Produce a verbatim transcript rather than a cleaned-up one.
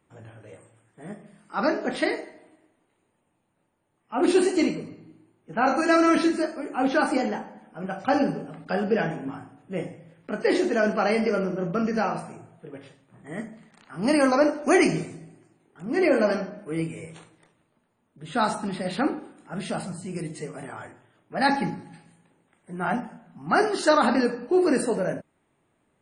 അവന്റെ ഹൃദയം. അവൻ പക്ഷേ അവിശ്വസിച്ചിരിക്കുന്നു. യഥാർത്ഥത്തിൽ അവൻ അവിശ്വസ അവിശ്വാസിയല്ല. അവന്റെ കൽബ് കൽബിലാണ് ഈമാൻ അല്ലെ. പ്രത്യക്ഷത്തിൽ അവൻ പറയേണ്ടി വന്ന നിർബന്ധിതാവസ്ഥയിൽ ഒരുപക്ഷെ ഏഹ് അങ്ങനെയുള്ളവൻ ഒഴികെ അങ്ങനെയുള്ളവൻ ഒഴികെ വിശ്വാസത്തിന് ശേഷം അവിശ്വാസം സ്വീകരിച്ച ഒരാൾ. വലാകിൻ എന്നാൽ മൻ ശറഹ ബിൽ കുഫ്രി സദറൻ